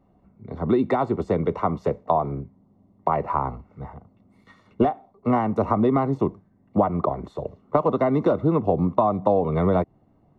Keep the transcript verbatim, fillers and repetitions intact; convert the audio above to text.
นะครับและอีก เก้าสิบเปอร์เซ็นต์ ไปทำเสร็จตอนปลายทางนะฮะและงานจะทำได้มากที่สุดวันก่อนส่งปรากฏการณ์นี้เกิดขึ้นกับผมตอนโตเหมือนกันเวลา